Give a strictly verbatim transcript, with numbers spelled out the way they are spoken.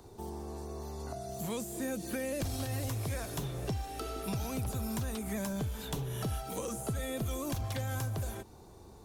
Você tem meiga, muito meiga. Você